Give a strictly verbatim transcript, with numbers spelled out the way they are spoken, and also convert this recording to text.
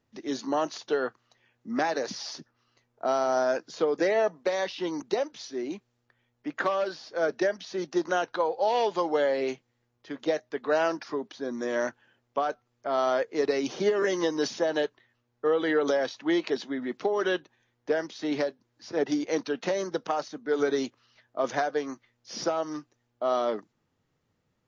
is Monster Mattis. Uh, so they're bashing Dempsey because uh, Dempsey did not go all the way to get the ground troops in there. But uh, at a hearing in the Senate earlier last week, as we reported, Dempsey had said he entertained the possibility of having some uh,